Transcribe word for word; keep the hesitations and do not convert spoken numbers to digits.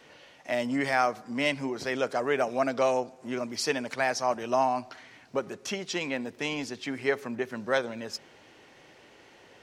And you have men who would say, look, I really don't want to go. You're going to be sitting in the class all day long. But the teaching and the things that you hear from different brethren is